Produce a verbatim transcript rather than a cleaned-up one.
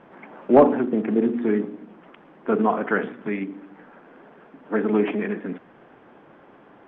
what has been committed to does not address the resolution in its entirety.